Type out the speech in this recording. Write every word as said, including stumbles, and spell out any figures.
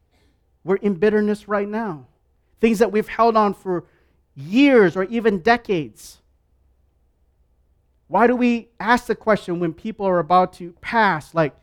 We're in bitterness right now. Things that we've held on for years or even decades. Why do we ask the question when people are about to pass, like,